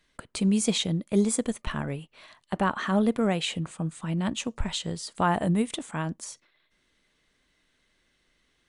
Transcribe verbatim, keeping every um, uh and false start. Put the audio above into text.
to musician Elizabeth Parry about how liberation from financial pressures via a move to France